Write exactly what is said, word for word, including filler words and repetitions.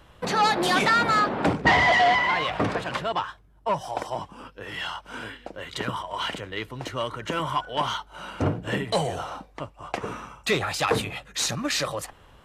车，你要搭吗？大爷，快上车吧。哦，好好。哎呀，哎，真好啊，这雷锋车可真好啊。哎，哦，这样下去什么时候才？